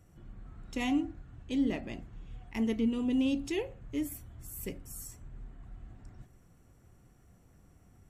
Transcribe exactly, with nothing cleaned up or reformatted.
ten, eleven, and the denominator is six.